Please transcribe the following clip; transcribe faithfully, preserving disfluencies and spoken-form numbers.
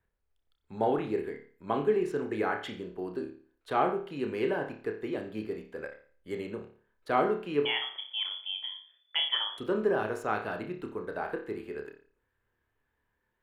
மௌரியர்கள் மங்களேசனுடைய ஆட்சியின் போது சாளுக்கிய மேலாதிக்கத்தை அங்கீகரித்தனர். எனினும் சாளுக்கிய சுதந்திர அரசாக அறிவித்துக் கொண்டதாக தெரிகிறது.